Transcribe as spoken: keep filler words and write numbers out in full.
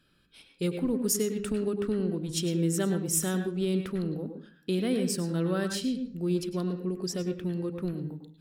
Ekulukusa ebitungotungo bikyemeza mu bisambu by'entungo era y'ensonga lwaki guyitibwa mukulukusa bitungotungo.